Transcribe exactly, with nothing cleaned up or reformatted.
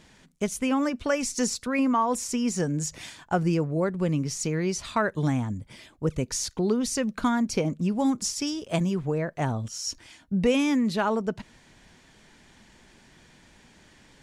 It's the only place to stream all seasons of the award-winning series Heartland, with exclusive content you won't see anywhere else. Binge all of the